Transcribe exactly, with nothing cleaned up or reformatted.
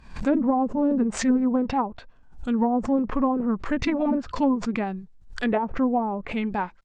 Then Rosalind and Celia went out, and Rosalind put on her pretty woman's clothes again, and after a while came back.